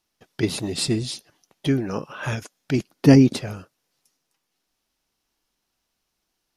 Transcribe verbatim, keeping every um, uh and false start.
Businesses do not have big data.